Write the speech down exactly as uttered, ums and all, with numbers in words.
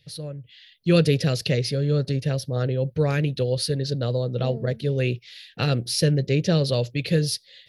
on Your Details, Casey, or Your Details, Marnie, or Bryony Dawson is another one that I'll mm. regularly um, send the details of, because